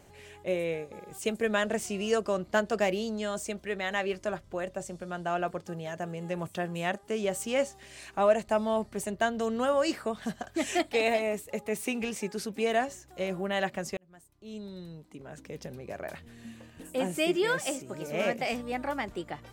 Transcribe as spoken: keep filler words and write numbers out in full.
Eh, siempre me han recibido con tanto cariño, siempre me han abierto las puertas, siempre me han dado la oportunidad también de mostrar mi arte, y así es. Ahora estamos presentando un nuevo hijo, que es este single, Si Tú Supieras. Es una de las canciones más íntimas que he hecho en mi carrera. ¿En así serio? Es porque sí, es. es bien romántica.